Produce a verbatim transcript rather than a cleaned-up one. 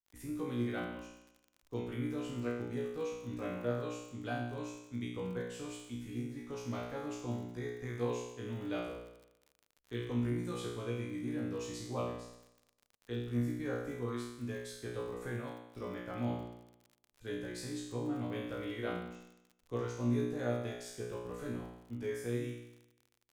cinco miligramos. Comprimidos recubiertos, ranurados, blancos, biconvexos y cilíndricos marcados con T T dos en un lado. El comprimido se puede dividir en dosis iguales. El principio activo es dexketoprofeno trometamol, treinta y seis coma noventa miligramos, correspondiente a dexketoprofeno, D C I,